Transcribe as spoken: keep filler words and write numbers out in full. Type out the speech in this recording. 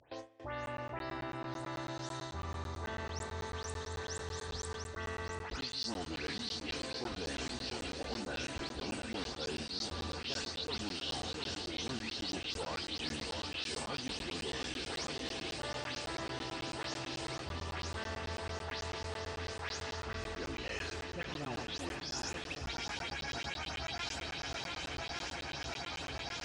Président de la Ligue Auvergne-Rhône-Alpes deux mille treize, Jacques Commerzan est invité de soirée sur Radio Pluriel. Pluriel quatre-vingt-onze.